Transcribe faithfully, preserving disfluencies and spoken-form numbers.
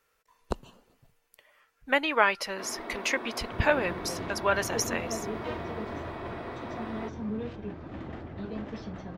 Many writers contributed poems as well as essays.